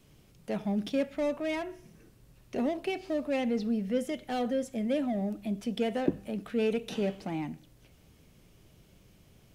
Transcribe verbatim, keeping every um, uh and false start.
The home care program. The home care program is we visit elders in their home and together and create a care plan.